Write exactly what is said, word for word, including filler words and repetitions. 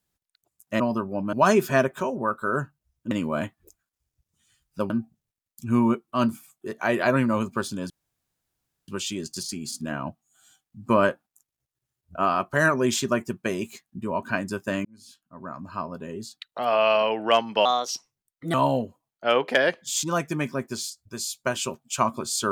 an older woman. Wife had a coworker. Anyway, the one who, un- I, I don't even know who the person is, but she is deceased now. But uh, apparently she'd like to bake, do all kinds of things around the holidays. Oh, uh, rum balls. No. Okay. She liked to make like this this special chocolate syrup